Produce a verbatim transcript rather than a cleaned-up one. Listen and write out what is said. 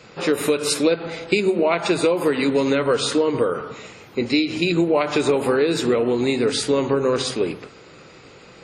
Let your foot slip. He who watches over you will never slumber. Indeed, he who watches over Israel will neither slumber nor sleep.